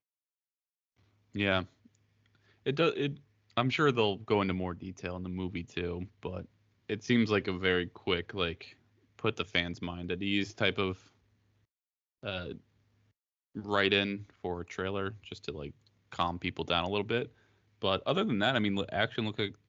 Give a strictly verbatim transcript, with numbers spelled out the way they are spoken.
Yeah, it does. It. I'm sure they'll go into more detail in the movie too, but it seems like a very quick, like, put the fans' mind at ease type of uh, write-in for a trailer, just to like calm people down a little bit. But other than that, I mean, action look like